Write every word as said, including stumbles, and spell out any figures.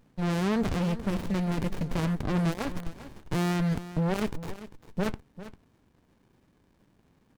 around? Are you questioning whether to jump or not? Um, what, what, what,